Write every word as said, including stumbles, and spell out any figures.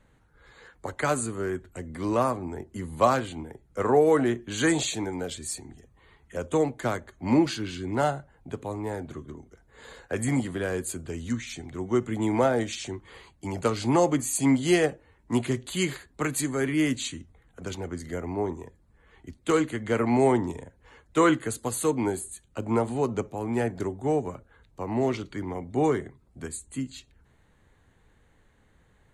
показывает о главной и важной роли женщины в нашей семье и о том, как муж и жена дополняют друг друга. Один является дающим, другой принимающим, и не должно быть в семье никаких противоречий, а должна быть гармония. И только гармония, только способность одного дополнять другого поможет им обоим достичь